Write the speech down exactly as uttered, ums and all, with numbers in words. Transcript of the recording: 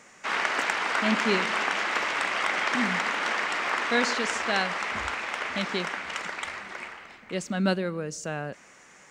Thank you. First, just, uh, thank you. Yes, my mother was uh,